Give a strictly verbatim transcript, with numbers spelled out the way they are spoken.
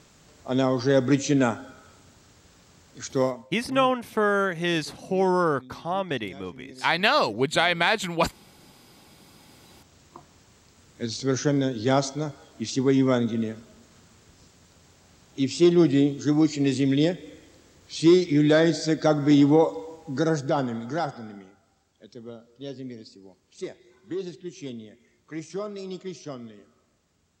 Она уже обречена. Что... He's known for his horror comedy movies. I know, which I imagine what. Это совершенно ясно из всего Евангелия. И все люди, живущие на земле, все являются как бы его гражданами, гражданами этого князя мира сего. Все, без исключения, крещенные и некрещенные.